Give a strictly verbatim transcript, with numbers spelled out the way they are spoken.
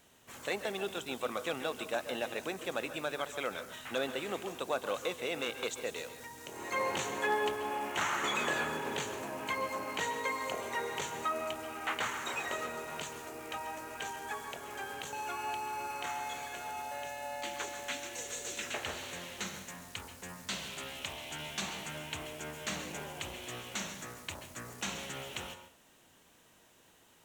treinta minutos de información náutica en la frecuencia marítima de Barcelona. noventa y uno punto cuatro F M estéreo.